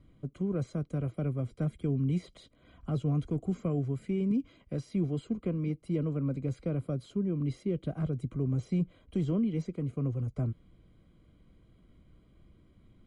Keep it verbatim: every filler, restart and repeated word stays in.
tora sa tarafaravavitafika ao minisitra azo antoka koa fa ho voafehiny sy ho voasoloka ny mety anaovan'ny Madagasikara fahadisoana eo amin'ny sehatra ara-diplomasia toy izao ny resaka ny fanaovana taminy